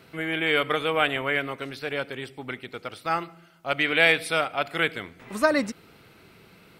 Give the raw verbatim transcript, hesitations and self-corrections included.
Мавзолей образования военного комиссариата Республики Татарстан объявляется открытым. В зале